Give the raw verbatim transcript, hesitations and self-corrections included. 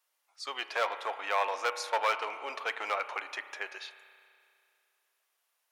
sowie territorialer Selbstverwaltung und Regionalpolitik tätig.